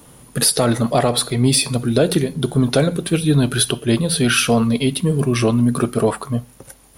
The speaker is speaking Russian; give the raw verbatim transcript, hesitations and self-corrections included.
Представленном арабской миссией наблюдатели документально подтверждены преступления, совершенные этими вооруженными группировками.